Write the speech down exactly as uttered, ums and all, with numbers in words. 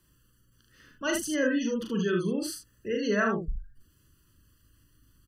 Mas sim, ali junto com Jesus, ele é o